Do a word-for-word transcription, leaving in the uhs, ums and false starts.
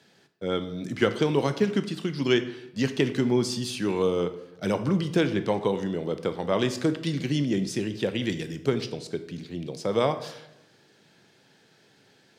Euh, et puis après, on aura quelques petits trucs. Je voudrais dire quelques mots aussi sur... Euh, alors, Blue Beetle, je ne l'ai pas encore vu, mais on va peut-être en parler. Scott Pilgrim, il y a une série qui arrive et il y a des punchs dans Scott Pilgrim, dans ça va.